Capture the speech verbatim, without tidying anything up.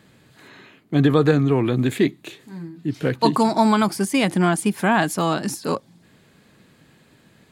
Men det var den rollen det fick mm. i praktiken. Och om, om man också ser till några siffror här så, så